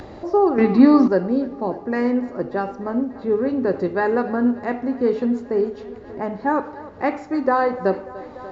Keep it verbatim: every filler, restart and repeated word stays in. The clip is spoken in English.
Also reduce the need for plans adjustment during the development application stage and help expedite the